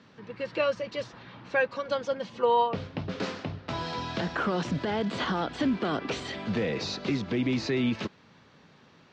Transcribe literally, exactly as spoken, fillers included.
And because girls, they just throw condoms on the floor. Across beds, hearts and bucks. This is B B C